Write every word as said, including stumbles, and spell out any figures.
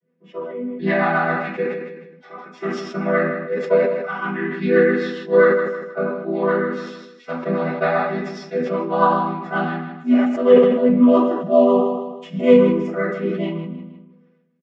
Yeah, I think it consists somewhere. It's like a hundred years worth of wars, something like that. It's it's a long time. Yeah, so like, like multiple kings are taking